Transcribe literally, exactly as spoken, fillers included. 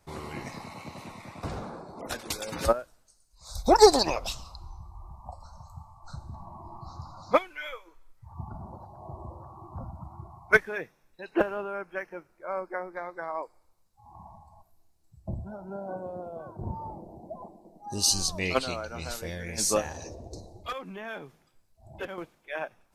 What? Oh no! Quickly, hit that other objective. Go, go, go, go. Oh no! This is making oh, no, me very sad. Oh no! That was God.